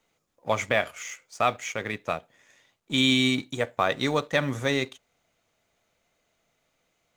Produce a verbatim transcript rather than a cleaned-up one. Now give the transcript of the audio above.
aos berros, sabes? A gritar. E, e epá, eu até me veio aqui